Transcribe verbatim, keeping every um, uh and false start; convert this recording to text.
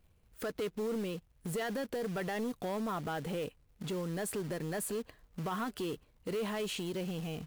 فتح پور میں زیادہ تر بڈانی قوم آباد ہے جو نسل در نسل وہاں کے رہائشی رہے ہیں۔